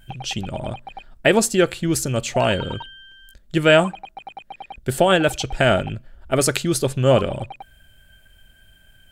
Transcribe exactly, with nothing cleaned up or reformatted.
in China. I was the accused in a trial. You were? Before I left Japan, I was accused of murder.